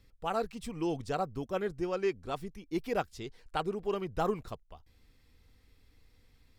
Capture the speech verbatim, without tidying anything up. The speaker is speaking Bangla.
পাড়ার কিছু লোক যারা দোকানের দেওয়ালে গ্রাফিতি এঁকে রাখছে, তাদের ওপর আমি দারুণ খাপ্পা!